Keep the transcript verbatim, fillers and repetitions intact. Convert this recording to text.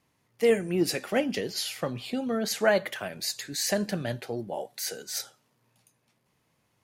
Their music ranges from humorous ragtimes to sentimental waltzes.